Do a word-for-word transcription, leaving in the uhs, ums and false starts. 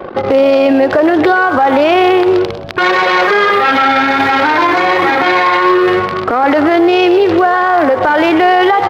Prêmio que nous doit valer. Quand le venez m'y voir, le parler de la